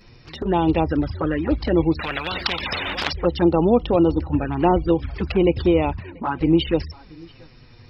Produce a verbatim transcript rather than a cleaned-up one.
Tunaangaza masuala yote yanayohusu wanawake, kwa changamoto wanazokumbana nazo, tukielekea maadhimisho